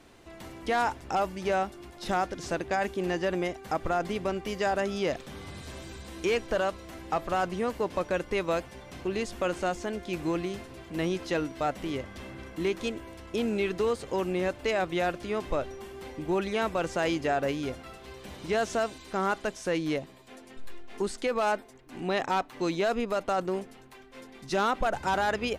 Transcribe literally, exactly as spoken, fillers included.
क्या अब यह छात्र सरकार की नज़र में अपराधी बनती जा रही है? एक तरफ अपराधियों को पकड़ते वक्त पुलिस प्रशासन की गोली नहीं चल पाती है, लेकिन इन निर्दोष और निहत्थे अभ्यर्थियों पर गोलियां बरसाई जा रही है। यह सब कहां तक सही है? उसके बाद मैं आपको यह भी बता दूं, जहां पर आरआरबी